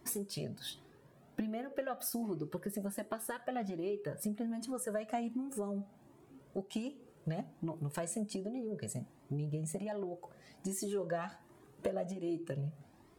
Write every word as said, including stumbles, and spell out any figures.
sentidos. Primeiro pelo absurdo, porque se você passar pela direita, simplesmente você vai cair num vão. O que, né, não, não faz sentido nenhum, quer dizer, ninguém seria louco de se jogar pela direita, né?